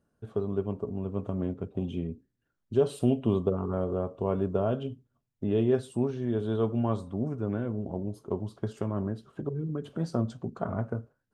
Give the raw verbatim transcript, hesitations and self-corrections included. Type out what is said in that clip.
fazer um levanta- um levantamento aqui de, de assuntos da, da, da atualidade, e aí é, surge, às vezes, algumas dúvidas, né? algum- Alguns, alguns questionamentos que eu fico realmente pensando, tipo, caraca.